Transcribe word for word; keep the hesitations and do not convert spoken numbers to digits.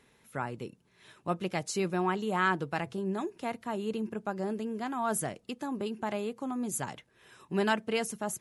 Friday. O aplicativo é um aliado para quem não quer cair em propaganda enganosa e também para economizar. O menor preço faz